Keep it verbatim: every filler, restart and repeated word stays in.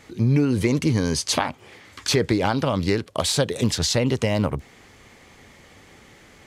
nødvendighedens tvang til at bede andre om hjælp, og så er det interessante, der er, når du